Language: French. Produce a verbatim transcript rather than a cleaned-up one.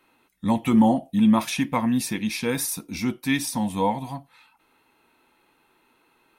Lentement, il marchait parmi ces richesses jetées sans ordre.